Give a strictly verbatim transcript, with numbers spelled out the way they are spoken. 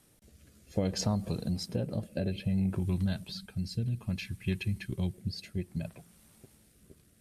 For example, instead of editing Google Maps, consider contributing to OpenStreetMap.